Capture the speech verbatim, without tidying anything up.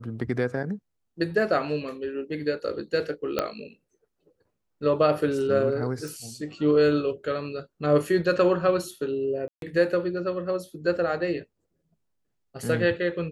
بالبيج داتا يعني. بالداتا عموما، مش بالبيج داتا، بالداتا كلها عموما. لو بقى في اصل الوير هاوس. السي كيو ال والكلام ده، ما هو في داتا وير هاوس في البيج داتا وفي داتا وير هاوس في الداتا العاديه. اصل كده امم كده كنت